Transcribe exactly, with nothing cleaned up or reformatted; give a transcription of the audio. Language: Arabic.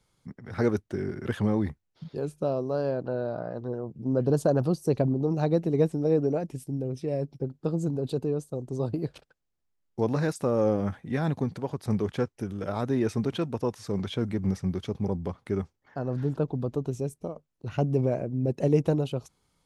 حاجه بت رخمه قوي. يا اسطى والله انا انا المدرسه، انا بص كان من ضمن الحاجات اللي جت في دماغي دلوقتي السندوتشات. انت كنت بتاخد سندوتشات ايه يا اسطى وانت صغير؟ والله يا اسطى، يعني كنت باخد سندوتشات العاديه، سندوتشات بطاطس، سندوتشات جبنه، سندوتشات مربى كده. انا فضلت اكل بطاطس يا اسطى لحد ما ما اتقليت انا شخص.